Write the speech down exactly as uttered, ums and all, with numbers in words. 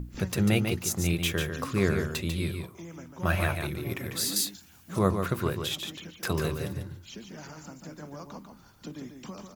but to make its nature clearer to you, my happy readers, who are privileged to live in.